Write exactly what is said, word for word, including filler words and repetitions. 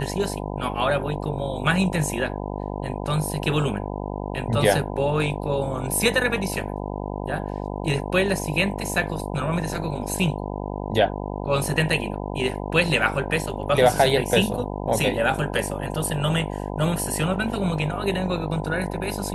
sí o sí. No, ahora voy como más intensidad. Entonces, ¿qué volumen? Entonces Ya. voy con siete repeticiones, ¿ya? Y después la siguiente saco, normalmente saco como cinco, Ya. con setenta kilos. Y después le bajo el peso, pues Le bajo bajáis el peso. sesenta y cinco, Ok. sí, le bajo el peso. Entonces no me, no me obsesiono tanto como que no, que tengo que controlar este peso,